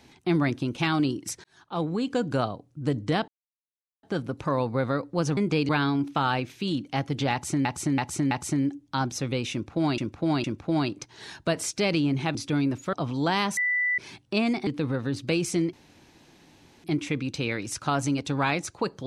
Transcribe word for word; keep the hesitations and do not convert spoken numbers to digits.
in ranking counties. A week ago, the depth of the Pearl River was inundated around five feet at the Jackson Jackson Jackson Jackson observation point point point, but steady and heavy during the first of last in the river's basin and tributaries, causing it to rise quickly